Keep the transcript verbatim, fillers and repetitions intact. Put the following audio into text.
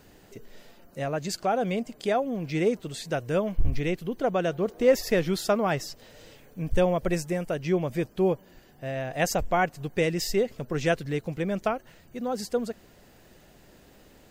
Ela diz claramente que é um direito do cidadão, um direito do trabalhador ter esses reajustes anuais. Então a presidenta Dilma vetou eh, essa parte do P L C, que é um projeto de lei complementar, e nós estamos aqui.